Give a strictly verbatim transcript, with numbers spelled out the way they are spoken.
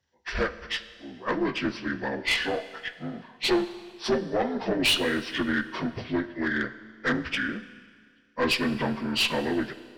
kept relatively well stocked. Mm. So for one coal slave to be completely empty, as when Duncan Scully